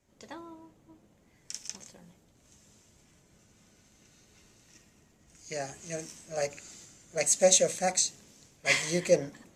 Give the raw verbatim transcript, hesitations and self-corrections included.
Ta-da! I'll turn it. Yeah, you know, like like special effects, like you can